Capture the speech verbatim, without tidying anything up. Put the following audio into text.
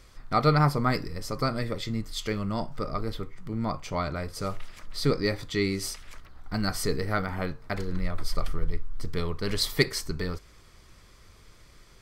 Now, I don't know how to make this. I don't know if you actually need the string or not, but I guess we'll, we might try it later. Still got the effigies, and that's it. They haven't had, added any other stuff really to build. They just fixed the build.